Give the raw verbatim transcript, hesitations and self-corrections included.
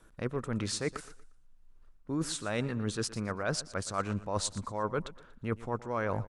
April twenty-sixth, Booth slain in resisting arrest by Sergeant Boston Corbett near Port Royal.